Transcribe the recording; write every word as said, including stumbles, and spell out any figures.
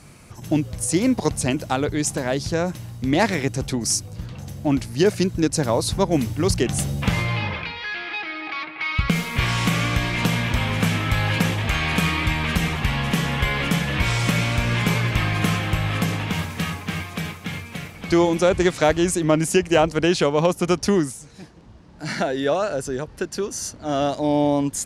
Und zehn Prozent aller Österreicher mehrere Tattoos. Und wir finden jetzt heraus, warum. Los geht's! Du, unsere heutige Frage ist, ich meine, ich sehe die Antwort eh schon, aber hast du Tattoos? Ja, also ich habe Tattoos äh, und